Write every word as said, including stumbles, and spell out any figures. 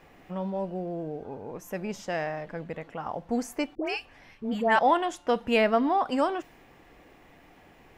Ono mogu se više, kako bi rekla, opustiti i da ono što pjevamo i ono